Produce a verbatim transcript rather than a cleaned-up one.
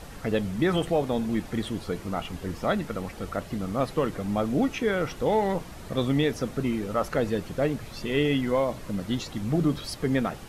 Хотя, безусловно, он будет присутствовать в нашем повествовании, потому что картина настолько могучая, что, разумеется, при рассказе о «Титанике» все ее автоматически будут вспоминать.